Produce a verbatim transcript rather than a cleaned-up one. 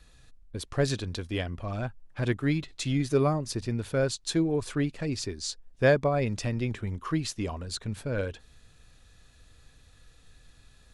as President of the Empire, had agreed to use the lancet in the first two or three cases, thereby intending to increase the honours conferred.